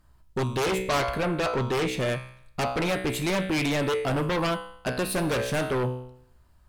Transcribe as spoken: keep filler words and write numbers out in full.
ਉਦੇਸ਼ ਪਾਠਕ੍ਰਮ ਦਾ ਉਦੇਸ਼ ਹੈ ਆਪਣੀਆਂ ਪਿਛਲੀਆਂ ਪੀੜ੍ਹੀਆਂ ਦੇ ਅਨੁਭਵਾਂ ਅਤੇ ਸੰਘਰਸ਼ਾਂ ਤੋਂ